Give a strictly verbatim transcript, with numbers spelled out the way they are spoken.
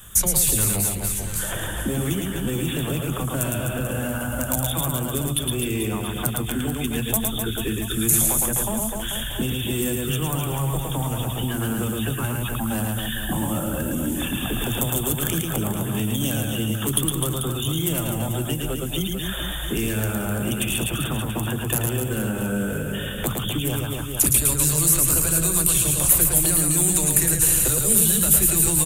Sens finalement. Mais oui, mais oui, c'est vrai que quand euh, on sort un album tous les, c'est un peu plus long qu'une naissance parce que c'est tous les trois quatre ans, mais c'est toujours un jour important la sortie d'un album. C'est vrai parce qu'on a, on, euh, ça sort de votre rythme. Alors vous avez mis, euh, c'est une photo de votre vie, un moment donné de votre vie, et, euh, et puis surtout dans cette période euh, particulière. Et puis alors disons-le, c'est un très bel album hein, qui chante parfaitement bien le monde dans lequel euh, on vit, bah, fait de romans.